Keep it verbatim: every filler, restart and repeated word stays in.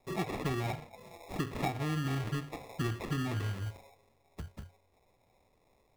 C'est pour cela que travaux méritent le prix Nobel.